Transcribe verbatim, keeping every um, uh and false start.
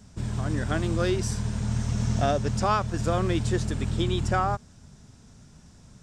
on your hunting lease. Uh, the top is only just a bikini top.